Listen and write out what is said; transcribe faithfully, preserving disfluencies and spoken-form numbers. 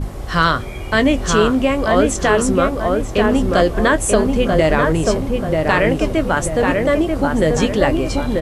હા, અને chain gang all સ્ટાર્સમાં એમની કલ્પના સૌથી ડરાવણી છે, કારણ કે તે વાસ્તવિકતાની ખૂબ નજીક લાગે છે.